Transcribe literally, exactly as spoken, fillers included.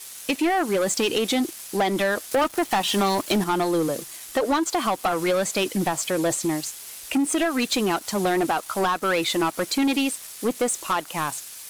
If you're a real estate agent, lender, or professional in Honolulu that wants to help our real estate investor listeners, consider reaching out to learn about collaboration opportunities with this podcast.